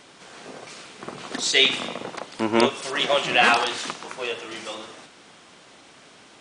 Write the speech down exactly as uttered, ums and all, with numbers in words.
safe, mm-hmm. about three hundred hours before you have to rebuild it.